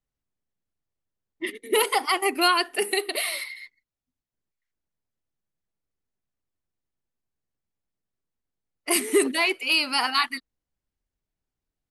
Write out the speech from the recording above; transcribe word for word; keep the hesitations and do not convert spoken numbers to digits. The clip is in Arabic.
انا جوعت. دايت ايه بقى بعد؟